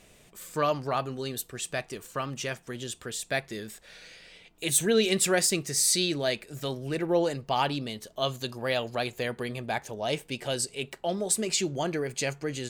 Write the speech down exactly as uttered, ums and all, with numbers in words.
from Robin Williams' perspective, from Jeff Bridges' perspective, it's really interesting to see, like, the literal embodiment of the Grail right there, bring him back to life, because it almost makes you wonder if Jeff Bridges